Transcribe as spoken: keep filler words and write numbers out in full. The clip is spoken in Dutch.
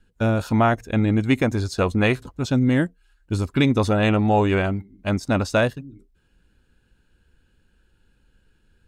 uh, gemaakt. En in het weekend is het zelfs negentig procent meer. Dus dat klinkt als een hele mooie en, en snelle stijging.